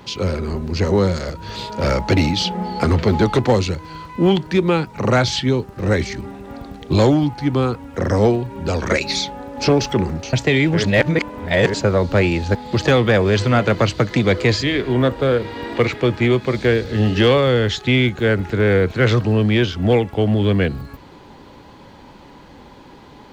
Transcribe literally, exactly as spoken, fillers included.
en el museu a, a París, en el Panteó, que posa Ultima Ratio Regium, la última raó dels reis. Són els canons. Esteve, i vostè, és del país. Vostè el veu des d'una altra perspectiva, que és... Sí, una altra perspectiva, perquè jo estic entre tres autonomies molt còmodament.